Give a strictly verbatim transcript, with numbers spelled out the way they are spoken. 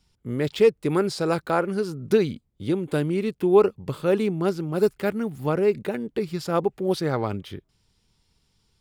مےٚ چھےٚ تمن صلاح کارن ہٕنٛز دٕے یم تعمیری طور بحالی منٛز مدد کرنہٕ ورٲے گنٹہٕ حسابہٕ پونسہٕ ہیوان چھ۔